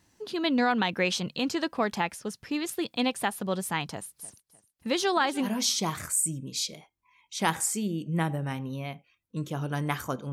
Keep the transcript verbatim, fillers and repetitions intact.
Human neuron migration into the cortex was previously inaccessible to scientists. Visualizing برای شخصی میشه. شخصی نه به معنی اینکه حالا نخواد اون